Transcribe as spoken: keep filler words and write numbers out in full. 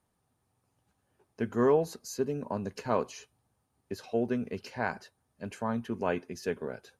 The girls sitting on the couch is holding a cat and trying to light a cigarette.